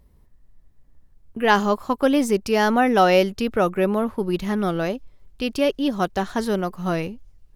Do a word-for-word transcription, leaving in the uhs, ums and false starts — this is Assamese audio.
গ্ৰাহকসকলে যেতিয়া আমাৰ লয়েল্টি প্ৰগ্ৰেমৰ সুবিধা নলয় তেতিয়া ই হতাশাজনক হয়।